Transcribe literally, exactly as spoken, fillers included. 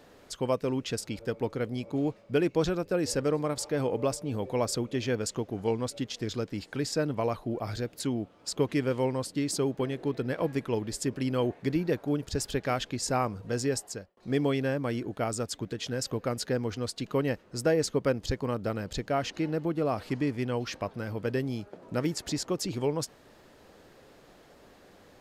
Z chovatelů českých teplokrevníků byli pořadateli Severomoravského oblastního kola soutěže ve skoku volnosti čtyřletých klisen, valachů a hřebců. Skoky ve volnosti jsou poněkud neobvyklou disciplínou, kdy jde kůň přes překážky sám, bez jezdce. Mimo jiné mají ukázat skutečné skokanské možnosti koně, zda je schopen překonat dané překážky nebo dělá chyby vinou špatného vedení. Navíc při skocích volnosti